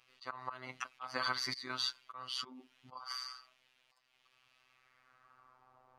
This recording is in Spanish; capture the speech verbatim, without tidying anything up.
Yamanita hace ejercicios con su voz.